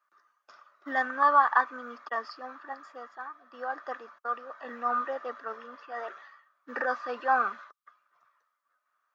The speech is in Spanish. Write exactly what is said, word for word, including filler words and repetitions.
La nueva administración francesa dio al territorio el nombre de Provincia del Rosellón.